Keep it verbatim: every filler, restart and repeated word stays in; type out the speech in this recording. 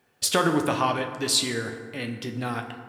Started with The Hobbit this year and did not